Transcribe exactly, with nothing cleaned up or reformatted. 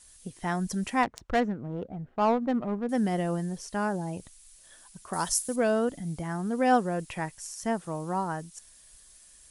He found some tracks presently and followed them over the meadow in the starlight, across the road and down the railroad tracks several rods.